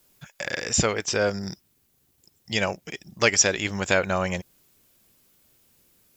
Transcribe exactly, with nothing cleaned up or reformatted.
Uh, so it's um, you know, like I said, even without knowing any